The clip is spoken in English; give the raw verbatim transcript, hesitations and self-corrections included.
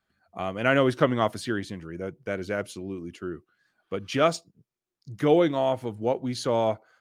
Um, and I know he's coming off a serious injury. That that is absolutely true. But just going off of what we saw